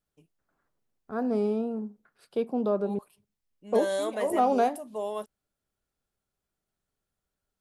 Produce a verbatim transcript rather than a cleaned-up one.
Ah, nem. Fiquei com dó da minha. Porque... Ou Não, sim, ou mas é não, né? muito bom.